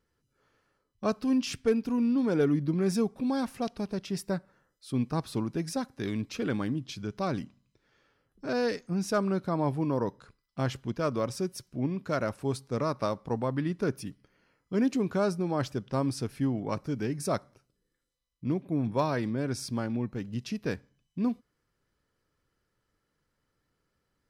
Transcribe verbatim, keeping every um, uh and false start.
Atunci, pentru numele lui Dumnezeu, cum ai aflat toate acestea? Sunt absolut exacte, în cele mai mici detalii. E, înseamnă că am avut noroc. Aș putea doar să-ți spun care a fost rata probabilității. În niciun caz nu mă așteptam să fiu atât de exact. Nu cumva ai mers mai mult pe ghicite? Nu.